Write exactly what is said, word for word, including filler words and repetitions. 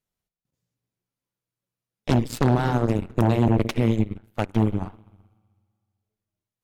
In Somali, the name became Faduma.